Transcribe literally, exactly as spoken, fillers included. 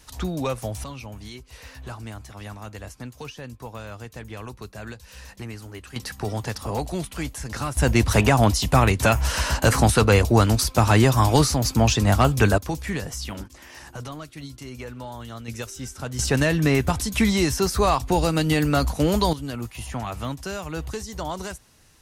Tout avant fin janvier. L'armée interviendra dès la semaine prochaine pour rétablir l'eau potable. Les maisons détruites pourront être reconstruites grâce à des prêts garantis par l'État. François Bayrou annonce par ailleurs un recensement général de la population. Dans l'actualité également, il y a un exercice traditionnel mais particulier ce soir pour Emmanuel Macron. Dans une allocution à vingt heures, le président adresse